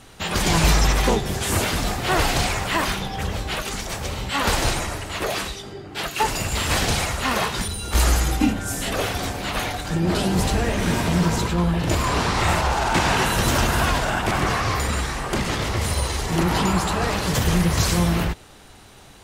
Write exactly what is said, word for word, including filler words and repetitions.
Blue team's turret has been destroyed.